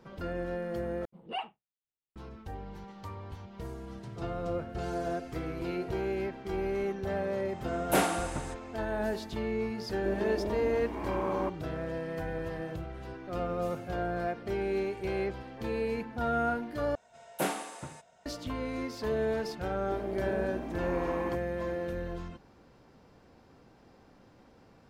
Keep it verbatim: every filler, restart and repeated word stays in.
day. Oh, happy if ye labor, as Jesus did for men. Oh, happy if ye hunger, as Jesus hungered then.